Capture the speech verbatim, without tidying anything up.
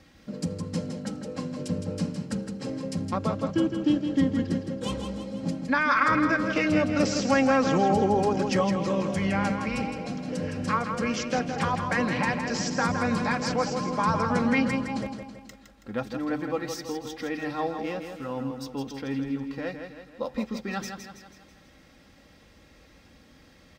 Now I'm the king of the swingers, oh, the jungle V I P. I've reached the top and had to stop, and that's what's bothering me. Good afternoon everybody, Sports Trading Howell here from Sports Trading U K. A lot of people's been asking